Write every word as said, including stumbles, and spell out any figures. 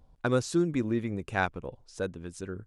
"I must soon be leaving the capital," said the visitor.